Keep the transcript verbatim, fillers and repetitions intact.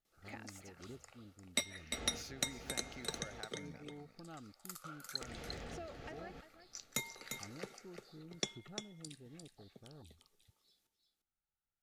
cast. Subi, thank you for having me. So I'd like. 방역도시인 부산의 현재는 어떨까요?